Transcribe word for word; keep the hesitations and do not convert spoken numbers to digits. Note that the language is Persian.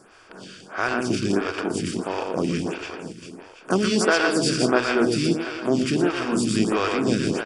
حل شده و توفیق‌ها عالی باشه. اما یه ذره مسئولیتی ممکنه روزگاری نداره.